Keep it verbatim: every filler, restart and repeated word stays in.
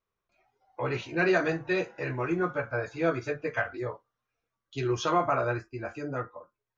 Originariamente, el molino perteneció a Vicente Carrió, quien lo usaba para la destilación de alcohol.